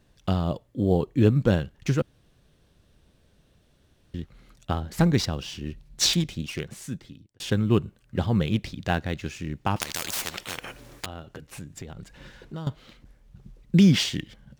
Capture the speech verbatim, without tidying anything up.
呃，我原本就说，呃，三个小时七题选四题申论，然后每一题大概就是八百到一千二呃个字这样子。那历史